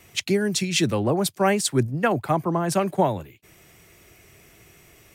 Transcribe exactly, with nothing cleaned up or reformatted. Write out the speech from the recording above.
which guarantees you the lowest price with no compromise on quality.